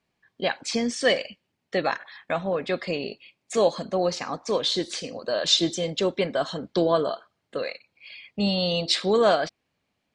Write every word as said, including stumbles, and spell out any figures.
两千岁，对吧？然后我就可以做很多我想要做的事情，我的时间就变得很多了。对，你除了